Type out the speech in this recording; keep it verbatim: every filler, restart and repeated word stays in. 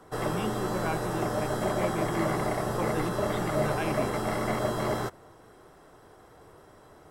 The newspaper article had prepared everyone for the reception of the I D.